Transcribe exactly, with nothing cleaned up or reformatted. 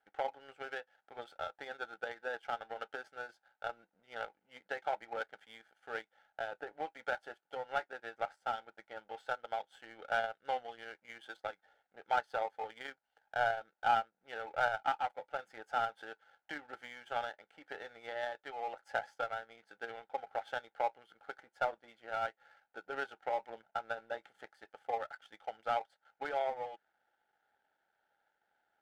problems with it, because at the end of the day they're trying to run a business, and you know you, they can't be working for you for free. Uh, it would be better if done like they did last time with the gimbal, send them out to uh, normal users like myself or you, um, and you know uh, I, I've got plenty of time to do reviews on it and keep it in the air, do all the tests that I need to do, and come across any problems and quickly tell D J I that there is a problem, and then they can fix it before it actually comes out. We are all